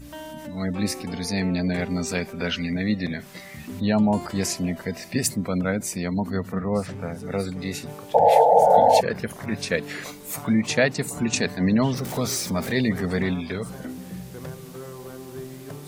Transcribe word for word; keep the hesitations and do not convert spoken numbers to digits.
Мои близкие друзья меня, наверное, за это даже ненавидели. Я мог, если мне какая-то песня понравится, я мог ее просто раз в десять включать и включать. Включать и включать. На меня уже косо смотрели и говорили: Леха,